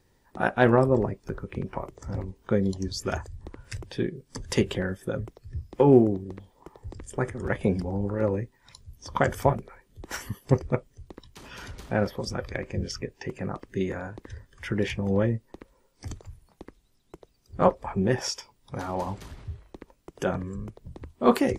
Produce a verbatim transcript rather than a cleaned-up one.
I, I rather like the cooking pot. I'm going to use that to take care of them. Oh, it's like a wrecking ball, really. It's quite fun. I suppose that guy can just get taken up the uh, traditional way. Oh, I missed. Ah, well. Done. Okay,